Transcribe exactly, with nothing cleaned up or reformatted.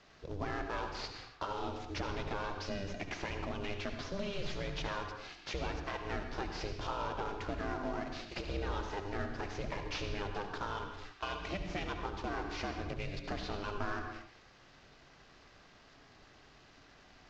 whereabouts of Johnny Gobbs' Xangular Nature, please reach out to us at NerdPlexiPod on Twitter, or you can email us at nerdplexi at gmail dot com. Um, hit Sam up on Twitter. I'm sure he'll give you his personal number.